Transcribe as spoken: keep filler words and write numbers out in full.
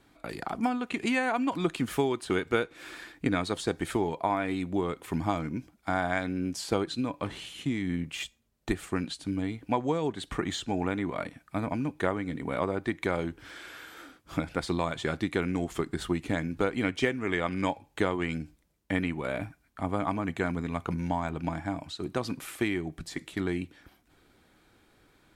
I'm not looking. Yeah, I'm not looking forward to it. But you know, as I've said before, I work from home, and so it's not a huge difference to me. My world is pretty small anyway. I'm not going anywhere. Although I did go. That's a lie, actually. I did go to Norfolk this weekend, but you know, generally, I'm not going anywhere. I've, I'm only going within like a mile of my house, so it doesn't feel particularly